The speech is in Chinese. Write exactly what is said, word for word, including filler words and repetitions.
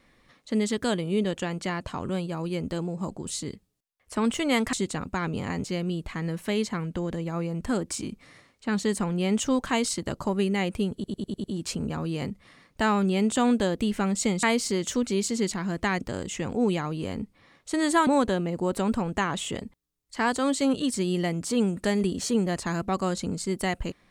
甚至是各领域的专家讨论谣言的幕后故事。从去年开始，市长罢免案揭秘谈了非常多的谣言特辑，像是从年初开始的 COVID 十九 疫情谣言，到年中的地方县开始初级事实查核大的选务谣言，甚至上末的美国总统大选，查核中心一直以冷静跟理性的查核报告形式在陪